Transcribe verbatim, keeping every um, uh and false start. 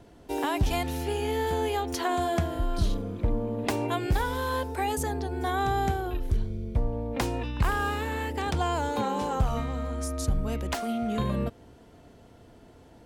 I can't feel your touch. I'm not present enough. I got lost somewhere between you and